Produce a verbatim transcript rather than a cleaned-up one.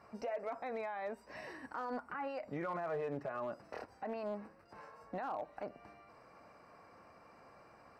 dead behind the eyes. Um, I... You don't have a hidden talent? I mean, no. I...